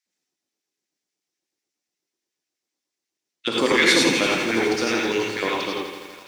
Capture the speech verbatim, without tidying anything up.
Los correos son para me gustan algunos que otros.